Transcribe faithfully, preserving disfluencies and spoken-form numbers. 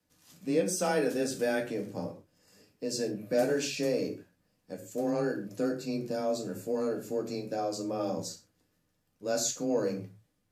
The inside of this vacuum pump is in better shape at four hundred thirteen thousand or four hundred fourteen thousand miles, less scoring,